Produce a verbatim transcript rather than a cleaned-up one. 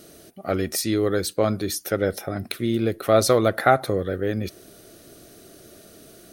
Alicio respondis tre trankvile, kvazaŭ la kato revenis.